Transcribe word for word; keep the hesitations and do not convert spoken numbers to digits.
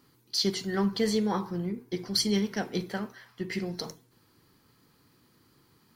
qui est une langue quasiment inconnue et considérée comme éteinte depuis longtemps.